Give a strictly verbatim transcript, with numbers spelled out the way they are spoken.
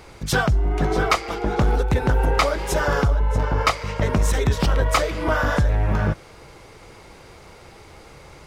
Jump, jump. I'm looking up for one time, and these haters trying to take mine.